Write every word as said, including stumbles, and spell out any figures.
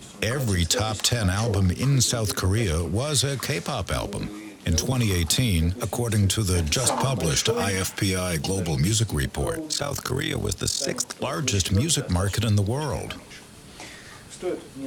Every top ten album in South Korea was a K-pop album. In twenty eighteen, according to the just published I F P I Global Music Report, South Korea was the sixth largest music market in the world.